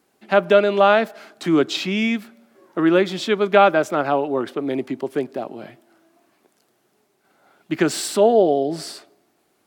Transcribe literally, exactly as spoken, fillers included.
have done in life to achieve a relationship with God. That's not how it works, but many people think that way. Because souls